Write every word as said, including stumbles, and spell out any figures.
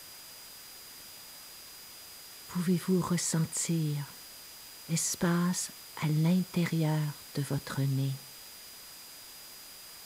Pouvez-vous ressentir l'espace à l'intérieur de votre nez?